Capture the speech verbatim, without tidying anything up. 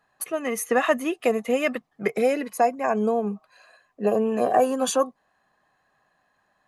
اصلا السباحه دي كانت هي بت... هي اللي بتساعدني على النوم، لان اي نشاط